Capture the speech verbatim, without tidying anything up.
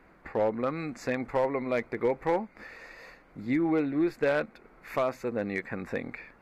problem, same problem like the GoPro. You will lose that faster than you can think.